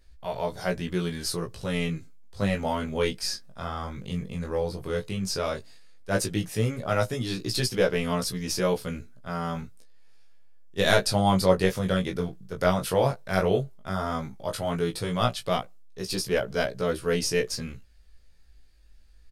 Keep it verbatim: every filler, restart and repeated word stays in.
I've had the ability to sort of plan plan my own weeks um, in, in the roles I've worked in. So that's a big thing. And I think it's just about being honest with yourself. And, um, yeah, at times I definitely don't get the, the balance right at all. Um, I try and do too much, but it's just about that those resets and